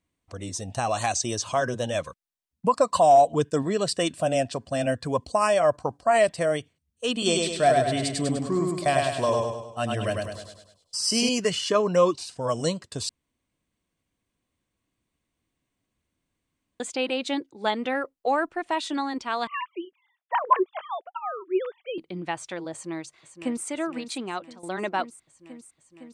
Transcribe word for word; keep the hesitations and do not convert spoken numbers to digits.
Properties in Tallahassee is harder than ever. Book a call with the Real Estate Financial Planner to apply our proprietary eighty-eight strategies to improve cash flow on your rentals. See the show notes for a link to estate agent, lender, or professional in Tallahassee that wants to help our real estate investor listeners. Consider reaching out to learn about